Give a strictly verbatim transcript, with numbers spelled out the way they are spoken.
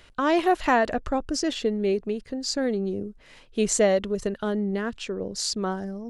"I have had a proposition made me concerning you," he said with an unnatural smile.